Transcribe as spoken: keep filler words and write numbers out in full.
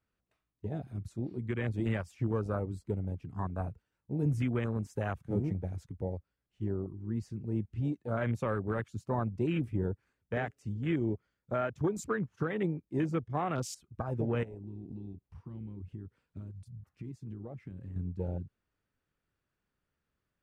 Yeah, absolutely. Good answer. Yes, she was. I was going to mention on that. Lindsay Whalen staff coaching mm-hmm. basketball here recently. Pete, uh, I'm sorry, we're actually still on Dave here. Back to you. Uh, Twin Spring training is upon us. By the way, a little, little promo here. Uh, Jason DeRusha and uh,